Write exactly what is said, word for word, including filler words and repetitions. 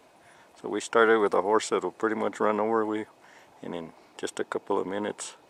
So we started with a horse that'll pretty much run over we, and in just a couple of minutes